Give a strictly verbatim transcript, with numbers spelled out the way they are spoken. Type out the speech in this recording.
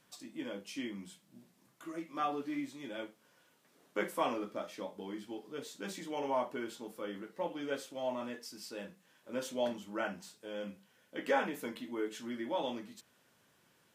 you know, tunes, great melodies, you know. Big fan of the Pet Shop Boys, but this this is one of my personal favourite. Probably this one and It's a Sin, and this one's Rent. And again, I think it works really well on the guitar.